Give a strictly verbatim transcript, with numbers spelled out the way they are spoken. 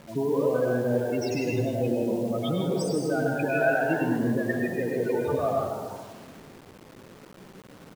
وركز في هذا المجال. السودان كالعديد من المملكات الأخرى